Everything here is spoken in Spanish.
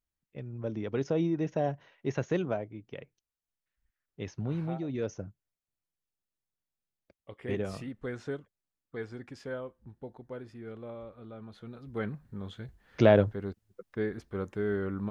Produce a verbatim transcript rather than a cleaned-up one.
en Valdivia. Por eso hay de esa, esa selva que, que hay. Es muy, muy Ajá, lluviosa. ok, Pero sí, puede ser, puede ser que sea un poco parecido a la, a la Amazonas. Bueno, no sé, claro, pero espérate, espérate, veo el